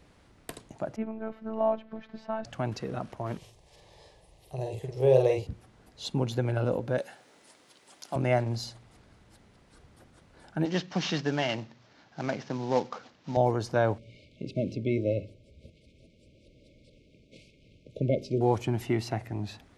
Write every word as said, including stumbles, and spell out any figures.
In fact, even go for the large brush, the size twenty at that point. And then you could really smudge them in a little bit on the ends. And it just pushes them in and makes them look more as though it's meant to be there. I'll come back to the water in a few seconds.